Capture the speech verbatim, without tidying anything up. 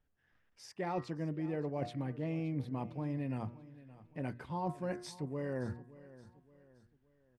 Scouts are going to be there to watch my games. Am I playing in a in a conference to where